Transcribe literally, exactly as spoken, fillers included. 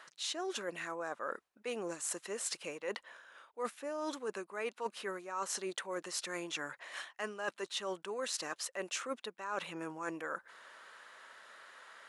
Children, however, being less sophisticated, were filled with a grateful curiosity toward the stranger, and left the chill doorsteps and trooped about him in wonder.